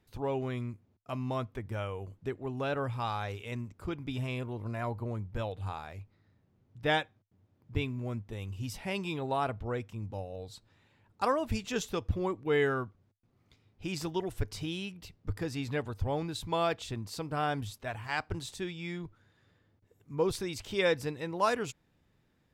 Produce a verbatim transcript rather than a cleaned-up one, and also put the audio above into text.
throwing a month ago that were letter high and couldn't be handled are now going belt high. That being one thing. He's hanging a lot of breaking balls. I don't know if he's just to the point where he's a little fatigued because he's never thrown this much, and sometimes that happens to you. Most of these kids, and, and Leiter's